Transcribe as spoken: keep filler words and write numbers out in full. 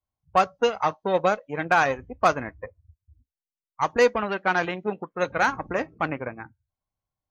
பத்து அக்டோபர் இரண்டாயிரத்தி பதினெட்டு. அப்ளை பண்ணுவதற்கான லிங்க்கும் கொடுத்துருக்கிறேன், அப்ளை பண்ணிக்கிறேங்க.